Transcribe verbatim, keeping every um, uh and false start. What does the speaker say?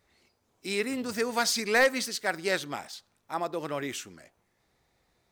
Η ειρήνη του Θεού βασιλεύει στις καρδιές μας, άμα το γνωρίσουμε.